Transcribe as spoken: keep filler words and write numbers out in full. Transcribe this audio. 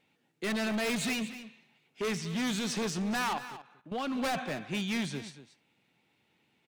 Isn't it amazing? He uses his mouth. One weapon he uses.